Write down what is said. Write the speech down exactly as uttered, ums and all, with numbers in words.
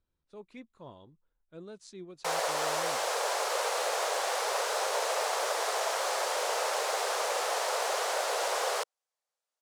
So keep calm, and let's see what's happening now.